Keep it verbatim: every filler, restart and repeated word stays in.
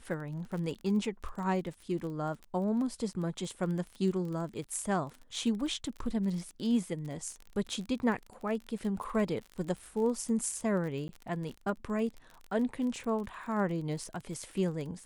suffering from the injured pride of feudal love almost as much as from the feudal love itself. She wished to put him at his ease in this, but she did not quite give him credit for the full sincerity and the upright, uncontrolled heartiness of his feelings.